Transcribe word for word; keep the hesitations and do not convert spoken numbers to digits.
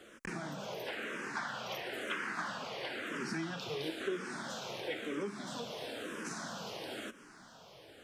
Diseña productos ecológicos